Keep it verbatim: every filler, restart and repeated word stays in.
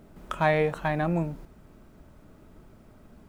ใครใครนะมึง